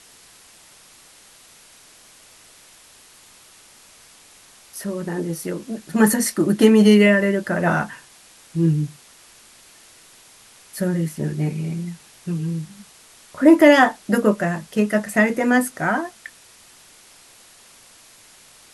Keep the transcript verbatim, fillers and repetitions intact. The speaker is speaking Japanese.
そうなんですよ。まさしく受け身で入れられるから、うん、そうですよね。うん、これからどこか計画されてますか？